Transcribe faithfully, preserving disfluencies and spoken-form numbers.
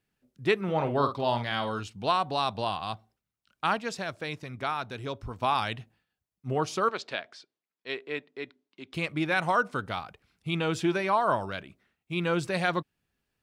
didn't want to work long hours, blah, blah, blah. I just have faith in God that he'll provide more service techs. It, it, it, it can't be that hard for God. He knows who they are already. He knows they have a